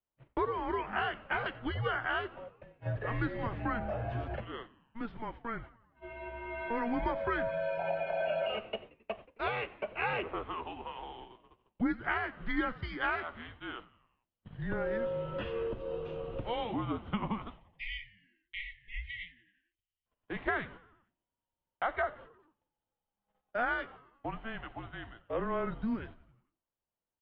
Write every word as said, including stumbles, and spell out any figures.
Hold on, hold on. Act, act. Where you at, act? I miss my friend. I miss my friend. Hold on, where's my friend? Act, act. Where's act? D I C act? Yeah, yeah. Oh, hey, Kate. I got you. Act. Put his name in, put his name in. I don't know how to do it.